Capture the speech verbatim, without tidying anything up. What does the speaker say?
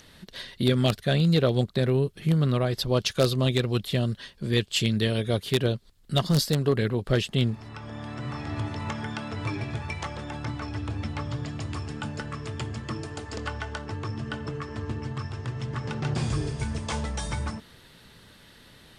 եւ մարդկային իրավունքներու Human Rights Watch կազմակերպության վերջին դեղեկագիրը նախանցնեմ լուրերով փաշտին